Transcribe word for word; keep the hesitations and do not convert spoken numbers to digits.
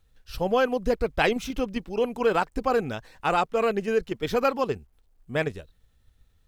সময়ের মধ্যে একটা টাইমশিট অবধি পূরণ করে রাখতে পারেন না আর আপনারা নিজেদেরকে পেশাদার বলেন? ম্যানেজার